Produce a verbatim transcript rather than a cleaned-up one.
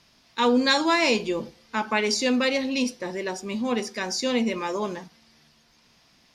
Aunado a ello, apareció en varias listas de las mejores canciones de Madonna.